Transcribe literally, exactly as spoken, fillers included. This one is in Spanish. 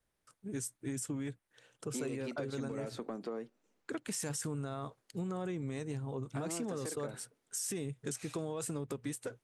es, es subir. Entonces ¿Y de ahí Quito a arriba de la nieve. Chimborazo cuánto hay? Creo que se hace una, una hora y media o Ah, máximo está dos cerca. horas. Sí, es que como vas en autopista,